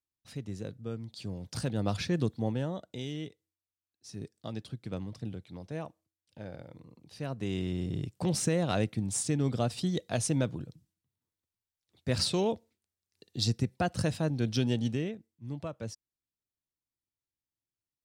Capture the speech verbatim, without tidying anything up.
fait des albums qui ont très bien marché, d'autres moins bien, et c'est un des trucs que va montrer le documentaire, euh, faire des concerts avec une scénographie assez maboule. Perso, j'étais pas très fan de Johnny Hallyday, non pas parce